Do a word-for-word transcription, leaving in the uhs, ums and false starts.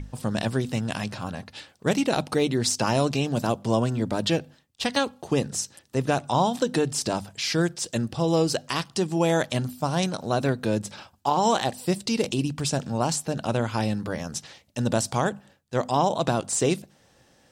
From everything iconic. Ready to upgrade your style game without blowing your budget? Check out Quince. They've got all the good stuff, shirts and polos, activewear and fine leather goods, all at fifty to eighty percent less than other high-end brands. And the best part? They're all about safe,